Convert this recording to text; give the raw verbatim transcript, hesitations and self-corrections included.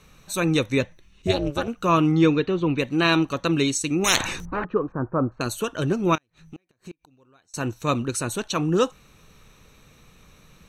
doanh nghiệp Việt. Hiện vẫn còn nhiều người tiêu dùng Việt Nam có tâm lý sính ngoại, ưa chuộng sản phẩm sản xuất ở nước ngoài, ngay cả khi cùng một loại sản phẩm được sản xuất trong nước.